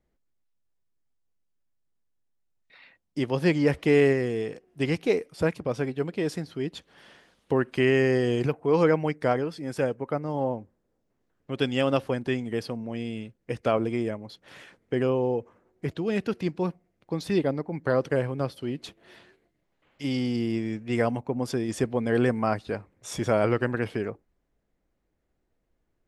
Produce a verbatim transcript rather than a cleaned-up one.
Y vos dirías que, dirías que, ¿sabes qué pasa? Que yo me quedé sin Switch porque los juegos eran muy caros y en esa época no, no tenía una fuente de ingreso muy estable, que digamos. Pero estuve en estos tiempos considerando comprar otra vez una Switch y, digamos, como se dice, ponerle magia, si sabes a lo que me refiero.